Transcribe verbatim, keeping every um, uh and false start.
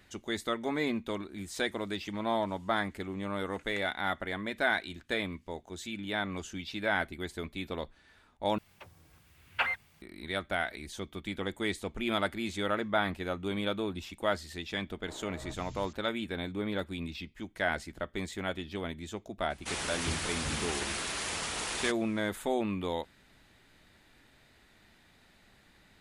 Su questo argomento, il secolo diciannove, banche, l'Unione Europea apre a metà, il tempo, così li hanno suicidati, questo è un titolo on... In realtà il sottotitolo è questo: prima la crisi, ora le banche. Dal duemiladodici quasi seicento persone si sono tolte la vita, nel duemilaquindici più casi tra pensionati e giovani disoccupati che tra gli imprenditori. C'è un fondo